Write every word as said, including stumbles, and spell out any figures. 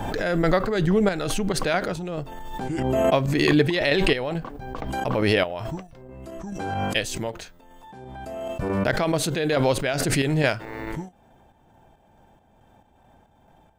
man godt kan være julemand og super stærk og sådan noget. Og levere alle gaverne. Hopper vi herover. Ja, smukt. Der kommer så den der vores værste fjende her.